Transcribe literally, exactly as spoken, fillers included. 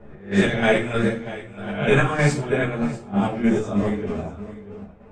കാര്യങ്ങൾ കഠിനമായ സൂചനകൾ ആ വീട് സംഭവിക്കുന്നതാണ്.